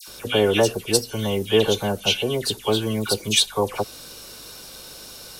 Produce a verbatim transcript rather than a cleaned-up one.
проявлять ответственное и бережное отношение к использованию космического пространства.